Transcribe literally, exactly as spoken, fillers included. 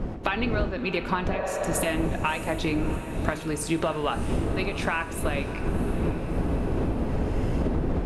Finding relevant media context to send eye-catching press release to do blah, blah, blah. They get tracks like